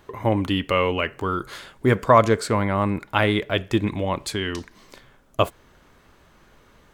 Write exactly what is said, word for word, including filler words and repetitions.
Home Depot, like we're we have projects going on. I I didn't want to